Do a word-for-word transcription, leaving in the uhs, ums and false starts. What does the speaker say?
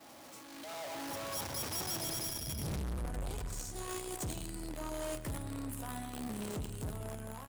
Exciting boy, come find me.